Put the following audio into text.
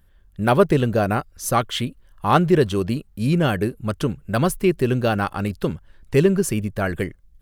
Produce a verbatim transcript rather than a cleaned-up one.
நவதெலுங்கானா, சாக்ஷி, ஆந்திர ஜோதி, ஈனாடு மற்றும் நமஸ்தே தெலுங்கானா அனைத்தும் தெலுங்கு செய்தித்தாள்கள்.